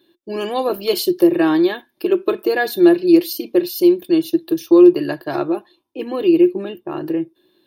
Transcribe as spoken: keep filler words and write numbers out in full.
Una nuova via sotterranea che lo porterà a smarrirsi per sempre nel sottosuolo della cava e morire come il padre.